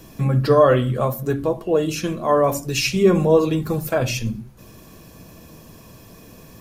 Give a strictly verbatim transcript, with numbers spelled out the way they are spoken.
The majority of the population are of the Shia Muslim confession.